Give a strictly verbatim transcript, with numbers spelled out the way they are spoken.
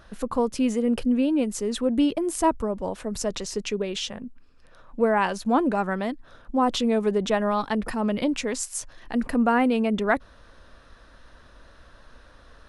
Difficulties and inconveniences would be inseparable from such a situation. Whereas one government, watching over the general and common interests, and combining and direct